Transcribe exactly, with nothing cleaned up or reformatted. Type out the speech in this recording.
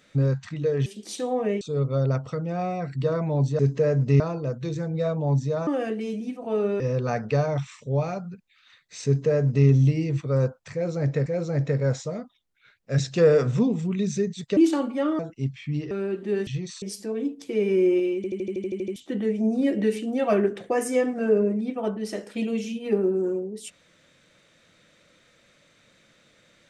Une trilogie fiction et sur euh, la Première Guerre mondiale, c'était déjà la Deuxième Guerre mondiale, euh, les livres euh, euh, la guerre froide. C'était des livres très, inté- très intéressants. Est-ce que vous, vous lisez du oui, j'aime bien Capital et puis euh, de juste historique et, et juste de finir, de finir le troisième euh, livre de cette trilogie euh, sur